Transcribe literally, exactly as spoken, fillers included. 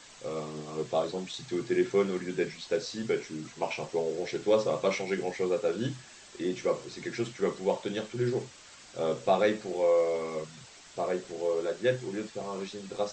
Euh, par exemple, si tu es au téléphone, au lieu d'être juste assis, bah, tu, tu marches un peu en rond chez toi, ça va pas changer grand chose à ta vie, et tu vas, c'est quelque chose que tu vas pouvoir tenir tous les jours. Euh, pareil pour, euh, pareil pour euh, la diète, au lieu de faire un régime drastique,